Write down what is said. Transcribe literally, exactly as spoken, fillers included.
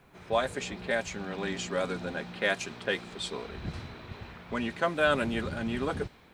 fly fishing catch and release rather than a catch and take facility. When you come down and you, and you look at